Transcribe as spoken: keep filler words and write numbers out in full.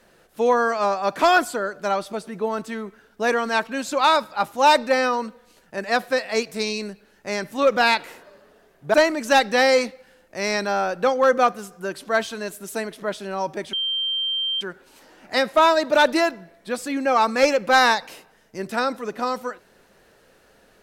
for a, a concert that I was supposed to be going to later on in the afternoon. So I've, I flagged down an F eighteen and flew it back the same exact day. And uh, don't worry about this, the expression. It's the same expression in all the pictures. And finally, but I did, just so you know, I made it back in time for the conference.